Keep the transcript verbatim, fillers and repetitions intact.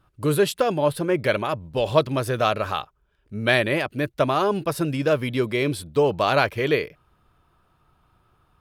گزشتہ موسم گرما بہت مزے دار رہا۔ میں نے اپنے تمام پسندیدہ ویڈیو گیمز دوبارہ کھیلے۔